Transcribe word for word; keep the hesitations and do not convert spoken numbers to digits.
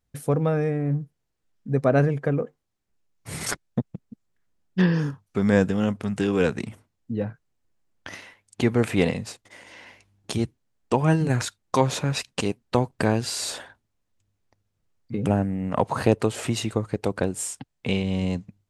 forma de, de parar el calor. Pues mira, tengo una pregunta yo para ti. Ya. ¿Qué prefieres? ¿Que todas las cosas que tocas, en Sí. plan objetos físicos que tocas, eh,